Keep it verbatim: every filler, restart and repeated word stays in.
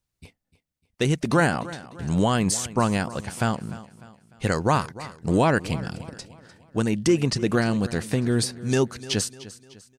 They hit the ground, and wine sprung out like a fountain. Hit a rock, and water came out of it. When they dig into the ground with their fingers, milk just